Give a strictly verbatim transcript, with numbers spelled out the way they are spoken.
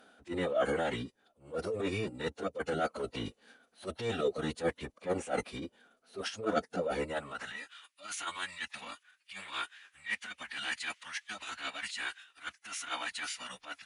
तिने वाढणारी मधुमेही नेत्रपटलाकृती सुती लोकरीच्या ठिपक्यांसारखी सूक्ष्म रक्तवाहिन्यांमधले असामान्यत्व किंवा नेत्रपटलाच्या पृष्ठभागावरच्या रक्तस्रावाच्या स्वरूपात